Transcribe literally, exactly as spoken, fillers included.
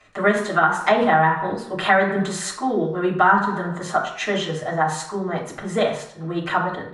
The rest of us ate our apples or carried them to school, where we bartered them for such treasures as our schoolmates possessed and we coveted.